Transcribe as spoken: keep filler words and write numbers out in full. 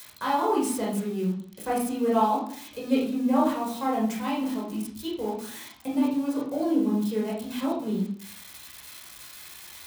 I always send for you if I see you at all, and yet you know how hard I'm trying to help these people, and that you are the only one here that can help me.